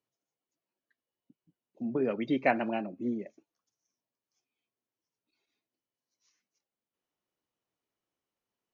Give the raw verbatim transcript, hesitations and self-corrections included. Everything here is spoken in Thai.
ผมเบื่อวิธีการทำงานของพี่อ่ะ